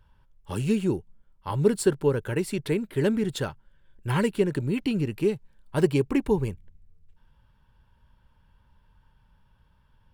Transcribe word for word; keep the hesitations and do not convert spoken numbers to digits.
அய்யய்யோ! அம்ரித்சர் போற கடைசி ட்ரெயின் கிளம்பிருச்சா? நாளைக்கு எனக்கு மீட்டிங் இருக்கே, அதுக்கு எப்படி போவேன்?